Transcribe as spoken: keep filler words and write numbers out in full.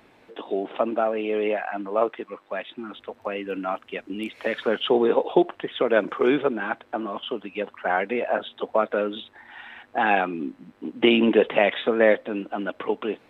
The whole Finn Valley area, and a lot of people are questioning as to why they're not getting these text alerts. So we ho- hope to sort of improve on that, and also to give clarity as to what is um, deemed a text alert and an appropriate